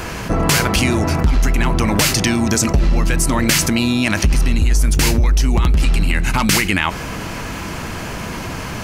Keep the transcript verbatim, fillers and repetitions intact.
Grab a pew, I'm freaking out, don't know what to do. There's an old war vet snoring next to me, and I think it's been here since World War Two. I'm peeking here, I'm wigging out.